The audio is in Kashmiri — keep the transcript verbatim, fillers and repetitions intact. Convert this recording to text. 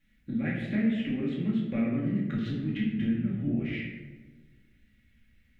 لایف سٹایل سٹورس منٛز پلون ہٕنٛدِ قٕسم وٕچھتھ ڈٔلۍ مےٚ ہوش۔